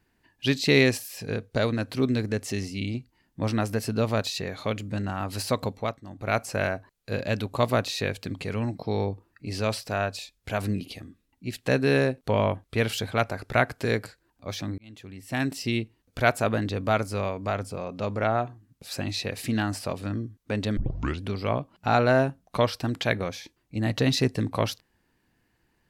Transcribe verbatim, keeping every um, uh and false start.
Życie jest pełne trudnych decyzji. Można zdecydować się choćby na wysokopłatną pracę, edukować się w tym kierunku i zostać prawnikiem. I wtedy po pierwszych latach praktyk, osiągnięciu licencji, praca będzie bardzo, bardzo dobra w sensie finansowym. Będziemy robić dużo, ale kosztem czegoś. I najczęściej tym kosztem